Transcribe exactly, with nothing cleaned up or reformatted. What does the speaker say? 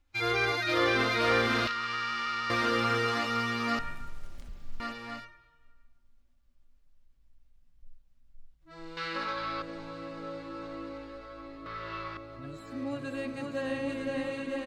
Смотри,